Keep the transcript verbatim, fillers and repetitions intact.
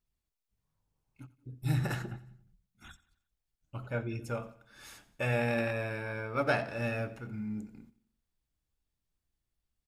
Ho capito. Eh, vabbè, eh, p- mh,